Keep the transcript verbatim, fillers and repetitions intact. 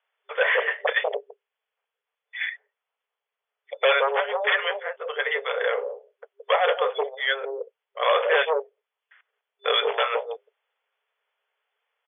فأنا كثير من حتت غريبة يعني بعرف قصدي كده. اه يعني طب استنى